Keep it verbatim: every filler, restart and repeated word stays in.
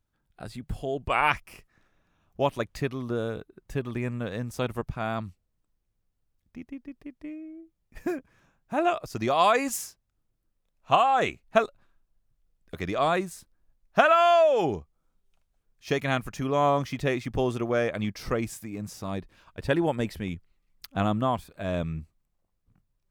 as you pull back. What, like tiddle the tiddle the in, inside of her palm. Dee, dee, dee, dee, dee. Hello. So the eyes. Hi. Hello. Okay, the eyes. Hello. Shaking hand for too long. She takes, she pulls it away, and you trace the inside. I tell you what makes me, and I'm not, um,